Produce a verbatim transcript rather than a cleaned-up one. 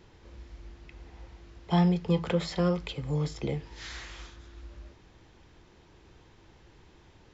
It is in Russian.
памятник русалке возле